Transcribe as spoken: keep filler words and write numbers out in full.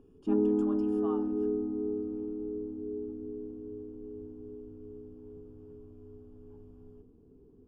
Chapter twenty-five.